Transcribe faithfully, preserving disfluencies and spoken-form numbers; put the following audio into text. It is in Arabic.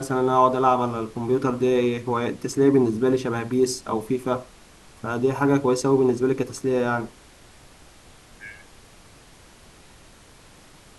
مثلا انا اقعد العب على الكمبيوتر، دي هو التسليه بالنسبه لي شبه بيس او فيفا. فدي حاجه كويسه قوي بالنسبه لي كتسليه يعني.